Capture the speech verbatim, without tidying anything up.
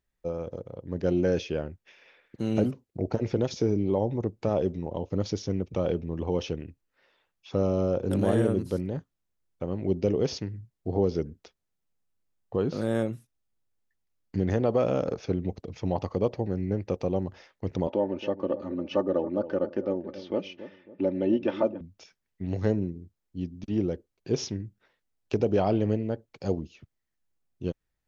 ما جلاش يعني. امم. حلو. وكان في نفس العمر بتاع ابنه او في نفس السن بتاع ابنه اللي هو شن. فالمعلم تمام. اتبناه، تمام، واداله اسم وهو زد. كويس. تمام. من هنا بقى في المكت... في معتقداتهم ان انت طالما كنت مقطوع من شجره من شجره ونكره كده وما تسواش، لما يجي حد مهم يديلك اسم كده بيعلي منك قوي.